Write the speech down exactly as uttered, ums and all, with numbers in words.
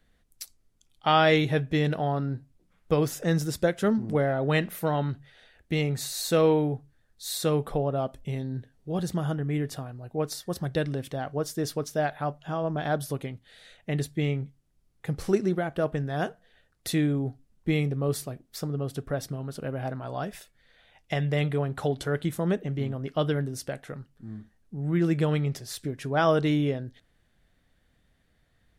I have been on both ends of the spectrum, mm. where I went from being so, so caught up in what is my hundred meter time? Like what's, what's my deadlift at? What's this? What's that? How, how are my abs looking? And just being completely wrapped up in that to being the most, like some of the most depressed moments I've ever had in my life. And then going cold turkey from it and being mm. on the other end of the spectrum, mm. really going into spirituality and